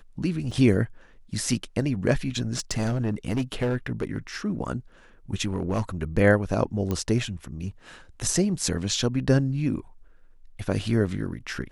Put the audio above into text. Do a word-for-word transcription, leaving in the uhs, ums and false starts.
Leaving here, you seek any refuge in this town in any character but your true one, which you are welcome to bear without molestation from me. The same service shall be done you, if I hear of your retreat.